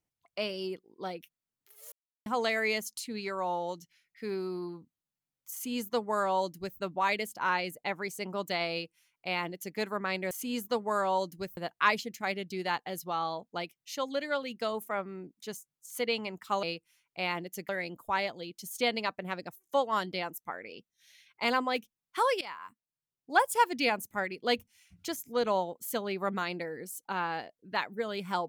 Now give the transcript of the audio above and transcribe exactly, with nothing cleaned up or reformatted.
a like hilarious two-year-old who sees the world with the widest eyes every single day. And it's a good reminder, sees the world with that I should try to do that as well. Like she'll literally go from just sitting and coloring and it's a coloring quietly to standing up and having a full-on dance party. And I'm like, hell yeah, let's have a dance party. Like just little silly reminders uh, that really help